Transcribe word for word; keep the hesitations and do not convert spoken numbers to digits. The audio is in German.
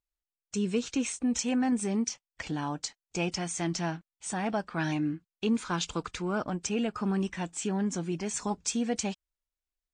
Die wichtigsten Themen sind Cloud, Data Center, Cybercrime, Infrastruktur und Telekommunikation sowie disruptive Technologien.